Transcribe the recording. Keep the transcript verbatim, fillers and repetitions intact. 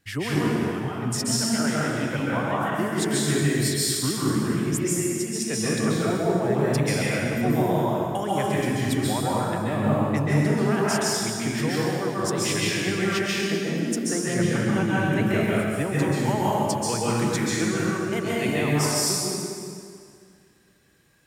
Join me instead of trying to keep it alive. Here's good news. TruGreen is the easiest and most affordable way to get a beautiful lawn. All you have to do is water and then, and then do the rest. We control fertilization, aeration, and even some things you might not even think of. They'll do all to what you can do anything else.